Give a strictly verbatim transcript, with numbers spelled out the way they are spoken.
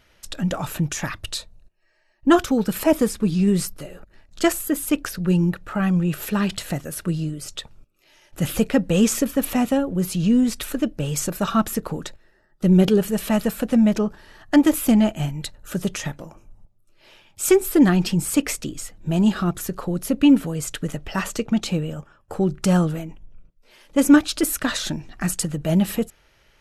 and often trapped. Not all the feathers were used, though. Just the six-wing primary flight feathers were used. The thicker base of the feather was used for the base of the harpsichord, the middle of the feather for the middle, and the thinner end for the treble. Since the nineteen sixties, many harpsichords have been voiced with a plastic material called Delrin. There's much discussion as to the benefits